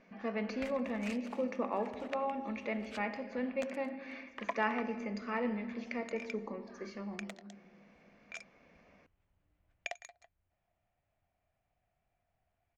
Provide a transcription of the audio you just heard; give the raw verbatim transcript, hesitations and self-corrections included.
Eine präventive Unternehmenskultur aufzubauen und ständig weiterzuentwickeln, ist daher die zentrale Möglichkeit der Zukunftssicherung.